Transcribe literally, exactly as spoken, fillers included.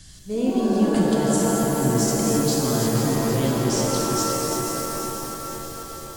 Maybe you could get something from the stage line.